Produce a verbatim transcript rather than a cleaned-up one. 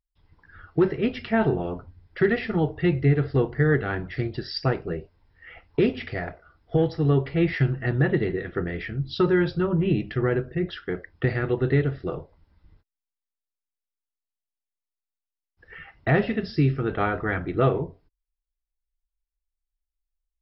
With H-Catalog, traditional pig data flow paradigm changes slightly. H cat holds the location and metadata information, so there is no need to write a pig script to handle the data flow. As you can see from the diagram below,